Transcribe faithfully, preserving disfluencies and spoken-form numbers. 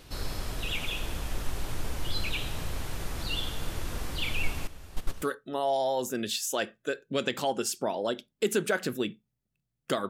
strip malls, and it's just like the, what they call the sprawl. Like, it's objectively garbage.